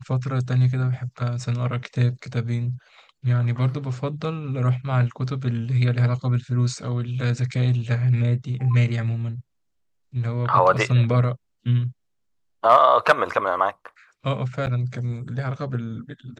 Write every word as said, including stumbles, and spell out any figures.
فترة تانية كده بحب مثلا أقرأ كتاب كتابين. يعني برضو بفضل أروح مع الكتب اللي هي لها علاقة بالفلوس أو الذكاء المادي المالي عموما، اللي هو كنت هو دي أصلا بقرأ. مم. اه اه كمل كمل انا معاك. اه اه فعلا كان ليها علاقة بال...